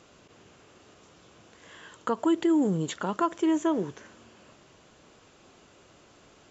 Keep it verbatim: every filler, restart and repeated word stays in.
какой ты умничка а как тебя зовут